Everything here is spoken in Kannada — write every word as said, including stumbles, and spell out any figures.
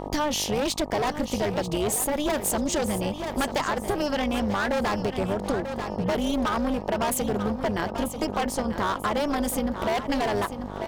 ಇಂಥ ಶ್ರೇಷ್ಠ ಕಲಾಕೃತಿಗಳ ಬಗ್ಗೆ ಸರಿಯಾದ ಸಂಶೋಧನೆ ಮತ್ತೆ ಅರ್ಥ ವಿವರಣೆ ಮಾಡೋದಾಗ್ಬೇಕೆ ಹೊರತು ಬರೀ ಮಾಮೂಲಿ ಪ್ರವಾಸಿಗರ ಗುಂಪನ್ನ ತೃಪ್ತಿಪಡಿಸುವಂತಹ ಅರೆ ಮನಸ್ಸಿನ ಪ್ರಯತ್ನಗಳಲ್ಲ.